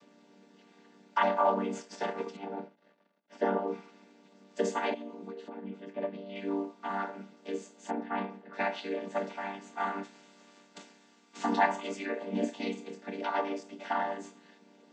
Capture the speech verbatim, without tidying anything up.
I always start with you. So deciding which one of these is going to be you um, is sometimes a crapshoot, and sometimes um, sometimes easier. In this case, it's pretty obvious because